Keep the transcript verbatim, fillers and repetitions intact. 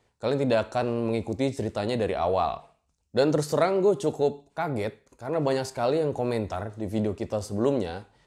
kalian tidak akan mengikuti ceritanya dari awal. Dan terus terang gue cukup kaget karena banyak sekali yang komentar di video kita sebelumnya